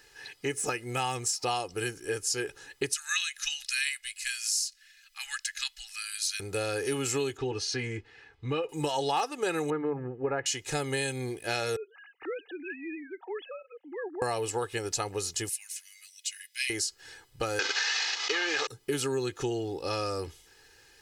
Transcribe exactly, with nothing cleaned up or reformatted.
it's like nonstop, but it, it's it, it's a really cool day because I worked a couple of those, and uh, it was really cool to see. Mo- mo- a lot of the men and women would actually come in. Uh, where I was working at the time wasn't too far from a military base, but it, it was a really cool. Uh,